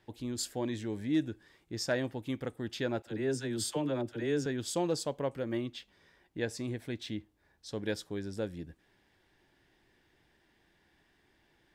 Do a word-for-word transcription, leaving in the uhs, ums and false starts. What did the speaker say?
um pouquinho os fones de ouvido e sair um pouquinho para curtir a natureza e o som da natureza e o som da sua própria mente e assim refletir sobre as coisas da vida.